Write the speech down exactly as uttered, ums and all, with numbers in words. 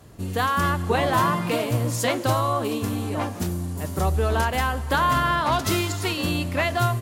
Da quella che sento io è proprio la realtà. Oggi sì, credo